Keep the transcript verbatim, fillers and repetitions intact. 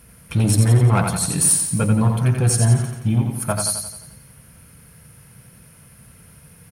Please many matrices, but not represent U first.